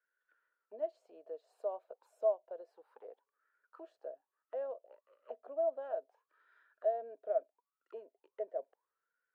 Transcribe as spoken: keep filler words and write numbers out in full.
Nascidas só, só para sofrer. Custa. É, é crueldade. Um, pronto. E, então,